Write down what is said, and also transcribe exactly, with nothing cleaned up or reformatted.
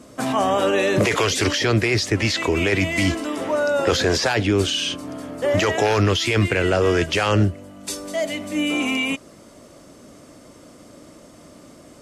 de construcción de este disco, Let It Be. Los ensayos, Yoko Ono siempre al lado de John.